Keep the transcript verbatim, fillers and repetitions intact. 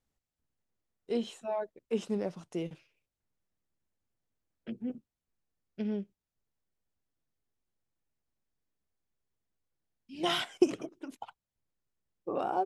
Ich sag, ich nehme einfach D. Mhm. Mhm. Nein, was?